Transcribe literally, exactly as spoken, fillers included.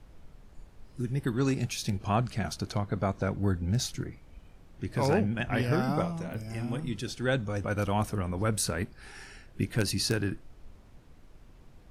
It would make a really interesting podcast to talk about that word mystery, because oh, I, I yeah, heard about that yeah. in what you just read by, by that author on the website, because he said it